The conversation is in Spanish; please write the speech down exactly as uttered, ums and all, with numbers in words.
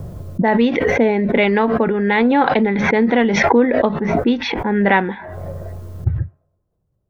David se entrenó por un año en el Central School of Speech and Drama.